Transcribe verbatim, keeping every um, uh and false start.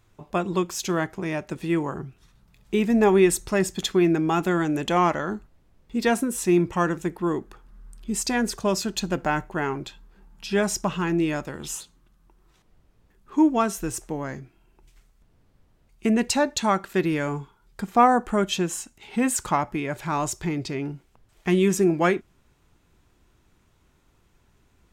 but looks directly at the viewer. Even though he is placed between the mother and the daughter, he doesn't seem part of the group. He stands closer to the background, just behind the others. Who was this boy? In the TED Talk video, Kafar approaches his copy of Hal's painting and using white